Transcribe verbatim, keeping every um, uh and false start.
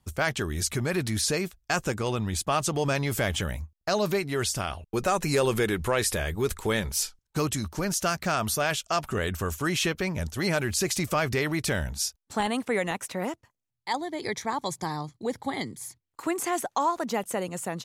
The factory is committed to safe, ethical, and responsible manufacturing. Elevate your style without the elevated price tag with Quince. Go to quince.com slash upgrade for free shipping and three sixty-five day returns. Planning for your next trip? Elevate your travel style with Quince. Quince has all the jet-setting essentials